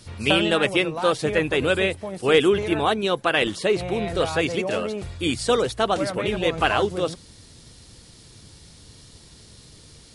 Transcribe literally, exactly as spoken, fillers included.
mil novecientos setenta y nueve fue el último año para el seis punto seis litros y solo estaba disponible para autos